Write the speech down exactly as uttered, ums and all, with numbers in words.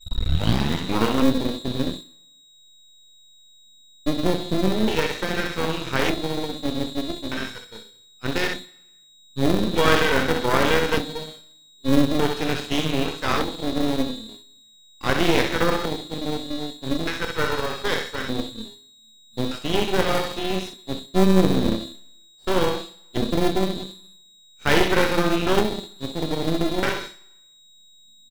అంటే room boiler అంటే boiler నుంచి వచ్చిన స్టీమ్ చాలా పురుగు ఉంటుంది. అది ఎక్కడి వరకు వస్తుంది, కంప్రెసర్ ప్రెషర్ వరకు ఎక్స్పాండ్ అవుతుంది. స్టీమ్ వెలాసిటీస్ ఎక్కువ ఉంటుంది. సో ఎప్పుడైతే హై ప్రెషర్ ఉందో ఇప్పుడు